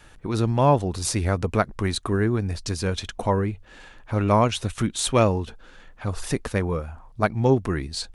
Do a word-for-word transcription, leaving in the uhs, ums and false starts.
It was a marvel to see how the blackberries grew in this deserted quarry, how large the fruits swelled, how thick they were, like mulberries,